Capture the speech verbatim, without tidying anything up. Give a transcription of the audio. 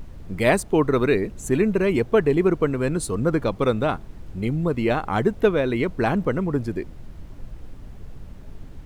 Case போடுறவரு சிலிண்டரை எப்ப deliver பண்ணுவேன்னு சொன்னதுக்கு அப்புறம் தான் நிம்மதியா அடுத்த வேலைய பிளான் பண்ண முடிஞ்சது.